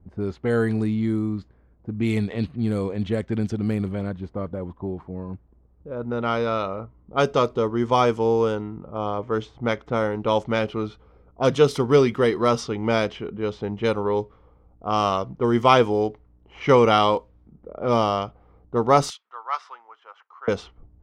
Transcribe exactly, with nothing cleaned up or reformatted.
to sparingly used to being, in, you know, injected into the main event. I just thought that was cool for him. And then I uh, I thought the Revival and uh, versus McIntyre and Dolph match was uh, just a really great wrestling match, just in general. Uh, the Revival showed out. Uh, the rest, the wrestling was just crisp.